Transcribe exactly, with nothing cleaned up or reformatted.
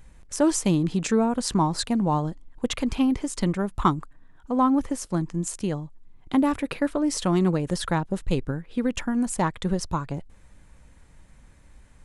So saying, he drew out a small skin wallet, which contained his tinder of punk, along with his flint and steel, and after carefully stowing away the scrap of paper, he returned the sack to his pocket.